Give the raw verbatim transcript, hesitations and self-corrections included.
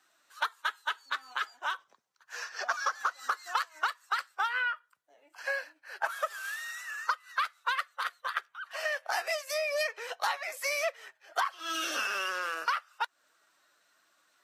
Let me see it. Let me see it.